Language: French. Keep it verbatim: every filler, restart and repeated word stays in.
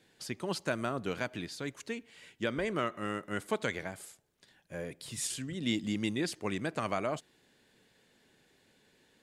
C'est constamment de rappeler ça. Écoutez, il y a même un, un, un photographe euh, qui suit les, les ministres pour les mettre en valeur.